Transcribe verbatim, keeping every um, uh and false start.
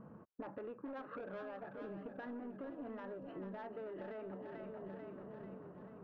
La película fue rodada principalmente en la vecindad de El Reno.